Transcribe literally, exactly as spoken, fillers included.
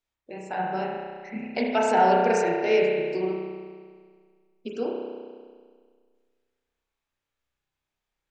pensando en el pasado, el presente y el futuro. ¿Y tú?